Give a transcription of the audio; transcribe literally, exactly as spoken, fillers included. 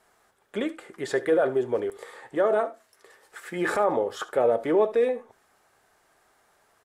clic y se queda al mismo nivel. Y ahora fijamos cada pivote